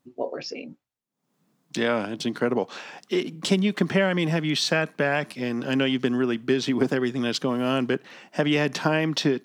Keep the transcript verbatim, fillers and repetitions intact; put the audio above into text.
what we're seeing. Yeah, it's incredible. It, can you compare? I mean, have you sat back, and I know you've been really busy with everything that's going on, but have you had time to